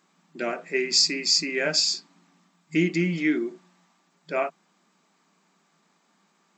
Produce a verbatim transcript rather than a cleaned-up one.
dot a c c s e d u dot